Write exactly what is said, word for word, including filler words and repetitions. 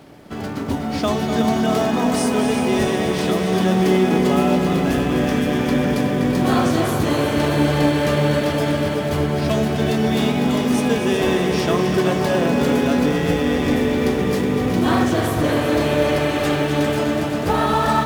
Chante mon âme ensoleillée, chante la vie au roi Majesté. Chante les nuits constellées, chante la terre de la paix. Majesté.